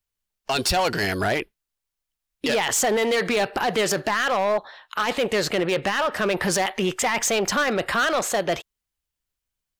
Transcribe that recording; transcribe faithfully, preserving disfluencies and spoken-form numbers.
On Telegram, right? Yep. Yes, and then there'd be a uh, there's a battle. I think there's going to be a battle coming because at the exact same time, McConnell said that